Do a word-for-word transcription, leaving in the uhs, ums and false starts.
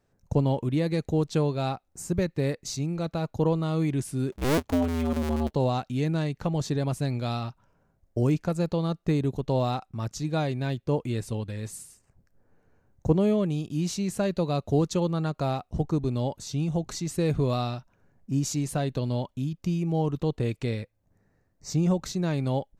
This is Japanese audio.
この売上好調がすべて新型コロナウイルス流行によるものとは言えないかもしれませんが、追い風となっていることは間違いないと言えそうです。このように イーシー サイトが好調な中、北部の新北市政府は イーシー サイトの イーティー モールと提携、新北市内の